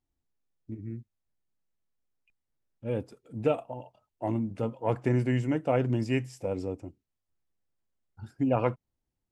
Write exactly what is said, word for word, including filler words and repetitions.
Hı hı. Evet. De, a- anı- da- Akdeniz'de yüzmek de ayrı meziyet ister zaten. Ya